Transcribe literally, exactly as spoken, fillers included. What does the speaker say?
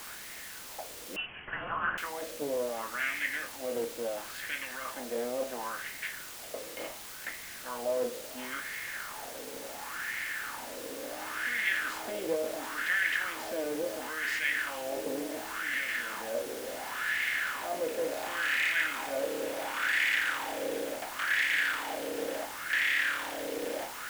Choice for uh, rounding it, whether it's uh, spindle roughing gouge or or large skew. Get the speed up, return between center, this is a very safe hole, so we can speed up a little bit. I'm going to take a swing cut.